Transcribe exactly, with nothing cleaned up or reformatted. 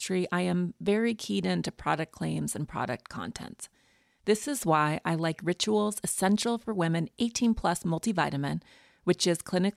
Tree, I am very keyed into product claims and product content. This is why I like Ritual's Essential for Women eighteen plus multivitamin, which is clinically